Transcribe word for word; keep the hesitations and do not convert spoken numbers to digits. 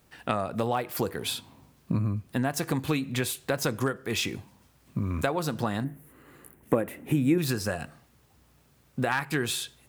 uh, the light flickers. Mm-hmm. And that's a complete, just, that's a grip issue. Mm. That wasn't planned, but he uses that. The actors,